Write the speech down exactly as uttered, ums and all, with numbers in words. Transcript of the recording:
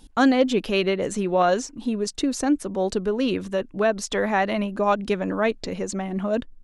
Uneducated as he was, he was too sensible to believe that Webster had any God-given right to his manhood.